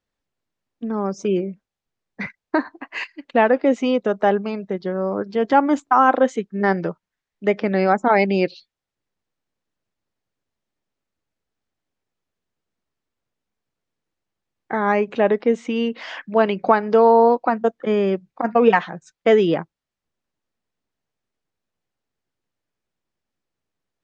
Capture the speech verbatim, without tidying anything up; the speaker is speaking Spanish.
No, sí, claro que sí, totalmente. Yo, yo ya me estaba resignando de que no ibas a venir. Ay, claro que sí. Bueno, ¿y cuándo, cuándo, eh, cuándo viajas? ¿Qué día?